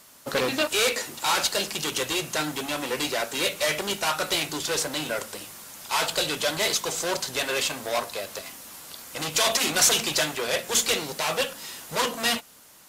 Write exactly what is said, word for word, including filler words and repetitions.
तो एक आजकल की जो जदीद जंग दुनिया में लड़ी जाती है, एटमी ताकतें एक दूसरे से नहीं लड़ती। आजकल जो जंग है इसको फोर्थ जनरेशन वॉर कहते हैं, यानी चौथी नस्ल की जंग जो है, उसके मुताबिक मुल्क में